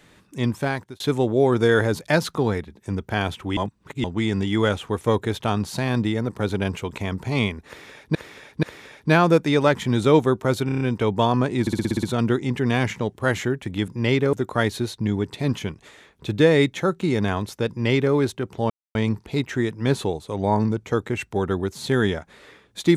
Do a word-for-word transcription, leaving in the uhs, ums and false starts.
In fact, the civil war there has escalated in the past week. We in the U S were focused on Sandy and the presidential campaign. Now that the election is over, President Obama is, is under international pressure to give NATO the crisis new attention. Today, Turkey announced that NATO is deploying Patriot missiles along the Turkish border with Syria. Steve